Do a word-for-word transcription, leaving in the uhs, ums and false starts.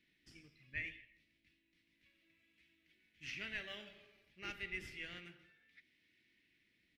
Muito bem. Janelão, na veneziana.